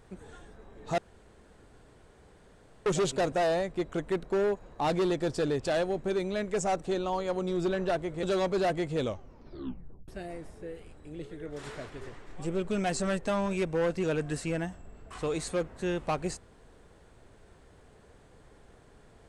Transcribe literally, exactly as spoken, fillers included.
कोशिश करता है कि क्रिकेट को आगे लेकर चले, चाहे वो फिर इंग्लैंड के साथ खेलना हो या वो न्यूजीलैंड जाके खेल जगह पे जाके खेलो। इंग्लिश क्रिकेट बोर्ड के फैसले से जी बिल्कुल मैं समझता हूँ ये बहुत ही गलत डिसीजन है। सो इस वक्त पाकिस्तान